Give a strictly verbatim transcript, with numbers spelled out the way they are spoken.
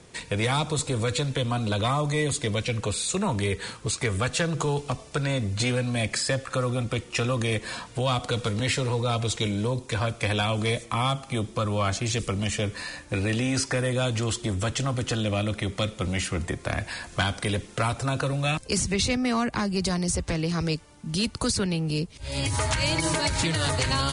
यदि आप उसके वचन पे मन लगाओगे, उसके वचन को सुनोगे, उसके वचन को अपने जीवन में एक्सेप्ट करोगे, उन पे चलोगे, वो आपका परमेश्वर होगा, आप उसके लोग कहलाओगे, आपके ऊपर वो आशीष परमेश्वर रिलीज करेगा जो उसके वचनों पे चलने वालों के ऊपर परमेश्वर देता है। मैं आपके लिए प्रार्थना करूंगा। इस विषय में और आगे जाने से पहले हम एक गीत को सुनेंगे।